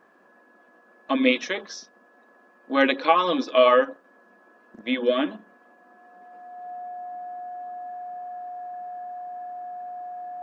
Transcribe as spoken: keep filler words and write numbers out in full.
a matrix where the columns are V one,